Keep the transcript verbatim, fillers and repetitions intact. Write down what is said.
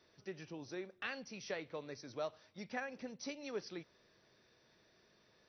Digital zoom, anti-shake on this as well. You can continuously